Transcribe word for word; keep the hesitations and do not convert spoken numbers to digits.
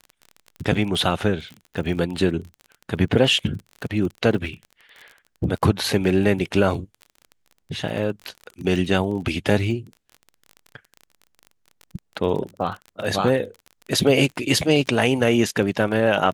कभी मुसाफिर, कभी मंजिल, कभी प्रश्न, कभी उत्तर भी। मैं खुद से मिलने निकला हूं, शायद मिल जाऊं भीतर ही। तो वाह। वाह। इसमें इसमें एक इसमें एक लाइन आई इस कविता में, आप